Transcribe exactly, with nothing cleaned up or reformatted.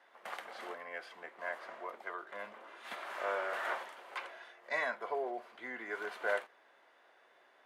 miscellaneous knickknacks and whatever in. Uh, and the whole beauty of this pack